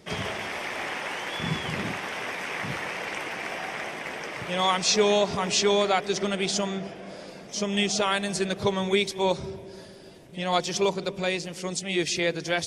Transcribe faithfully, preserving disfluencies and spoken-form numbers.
You know, I'm sure, I'm sure that there's going to be some, some new signings in the coming weeks, but you know, I just look at the players in front of me who've shared the dress